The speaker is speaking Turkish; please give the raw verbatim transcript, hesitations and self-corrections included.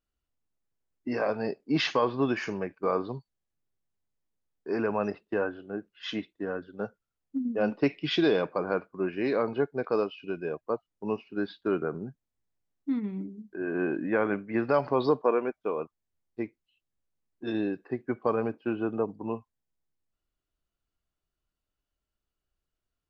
Yani iş bazlı düşünmek lazım. Eleman ihtiyacını, kişi ihtiyacını. Hı hı. Yani tek kişi de yapar her projeyi ancak ne kadar sürede yapar? Bunun süresi de önemli. Hmm. Ee, Yani birden fazla parametre var. Tek e, tek bir parametre üzerinden bunu